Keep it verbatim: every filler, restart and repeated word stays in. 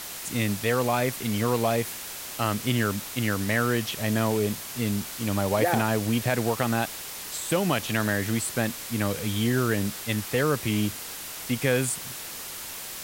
in their life, in your life, um, in your in your marriage. I know in, in you know, my wife yeah. and I, we've had to work on that so much in our marriage. We spent, you know, a year in, in therapy because